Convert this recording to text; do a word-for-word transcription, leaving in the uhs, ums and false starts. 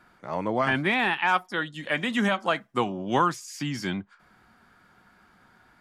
I don't know why. And then after you, and then you have like the worst season